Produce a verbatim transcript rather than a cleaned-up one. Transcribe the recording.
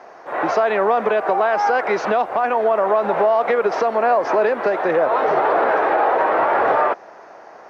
Deciding to run, but at the last second, he says, no, I don't want to run the ball. Give it to someone else. Let him take the hit.